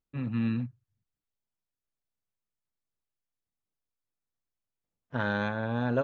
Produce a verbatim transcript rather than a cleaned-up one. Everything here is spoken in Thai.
อืมฮึอ่าแล้ว